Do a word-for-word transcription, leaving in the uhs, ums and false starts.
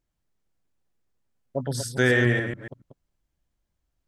No, pues de